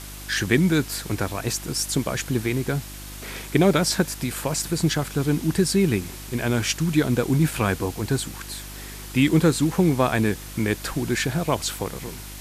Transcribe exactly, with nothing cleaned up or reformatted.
Schwindet und reißt es zum Beispiel weniger? Genau das hat die Forstwissenschaftlerin Ute Seeling in einer Studie an der Uni Freiburg untersucht. Die Untersuchung war eine methodische Herausforderung.